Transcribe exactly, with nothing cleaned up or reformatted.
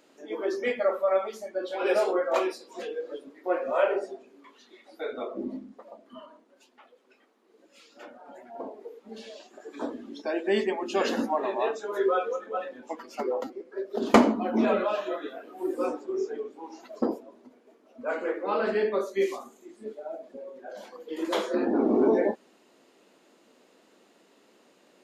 I bez mikrofona mislim da ćemo dovoljno... Šta je da idem u čošak ponovo? Dakle, hvala lijepa svima.